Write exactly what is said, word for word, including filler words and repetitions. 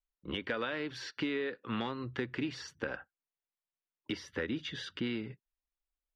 Николаевские Монте-Кристо. Исторические